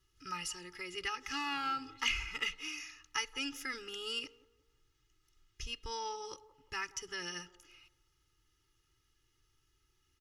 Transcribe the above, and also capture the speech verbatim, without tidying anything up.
my side of crazy dot com. I think for me, people back to the